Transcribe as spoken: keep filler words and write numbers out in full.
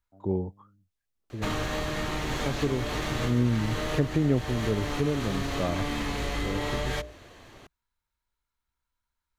고 그냥 사실은 음 캠핑 용품들을 쓰는 거니까. 네.